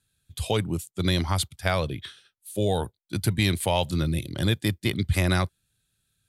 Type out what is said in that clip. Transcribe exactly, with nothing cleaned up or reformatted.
toyed with the name hospitality for to be involved in the name, and it, it didn't pan out.